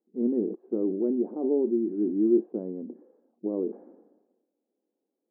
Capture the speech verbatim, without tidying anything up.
in it. So when you have all these reviewers saying, well,